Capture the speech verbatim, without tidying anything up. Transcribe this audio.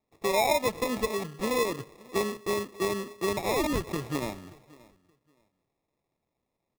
for all the things that we did in, in, in, in honor to him.